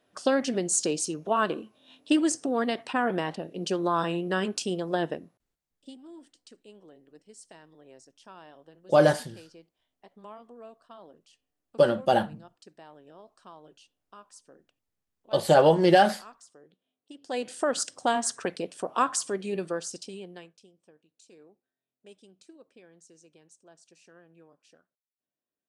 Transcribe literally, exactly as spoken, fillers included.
clergyman Stacey Waddy. He was born at Parramatta in July nineteen eleven. He moved to England with his family as a child and was educated at Marlborough College before going up to Balliol College, Oxford. O sea, vos mirás. Oxford, he played first-class cricket for Oxford University in nineteen thirty-two, making two appearances against Leicestershire and Yorkshire.